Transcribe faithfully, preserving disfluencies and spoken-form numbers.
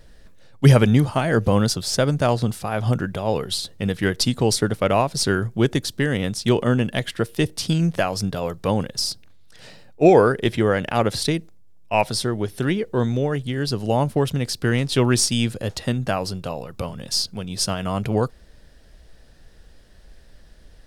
We have a new hire bonus of seven thousand five hundred dollars, and if you're a T C O L certified officer with experience, you'll earn an extra fifteen thousand dollars bonus. Or if you are an out-of-state officer with three or more years of law enforcement experience, you'll receive a ten thousand dollars bonus when you sign on to work.